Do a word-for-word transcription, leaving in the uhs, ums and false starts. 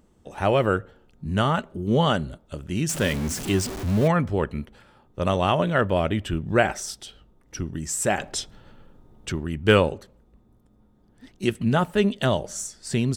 However, not one of these things is more important than allowing our body to rest, to reset, to rebuild. If nothing else seems